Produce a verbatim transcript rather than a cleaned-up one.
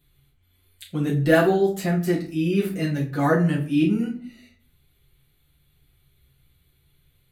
When the devil tempted Eve in the Garden of Eden,